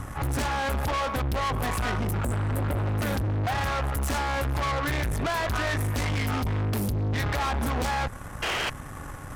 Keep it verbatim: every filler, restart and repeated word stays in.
Time for the prophecy to have time for His majesty. You got to have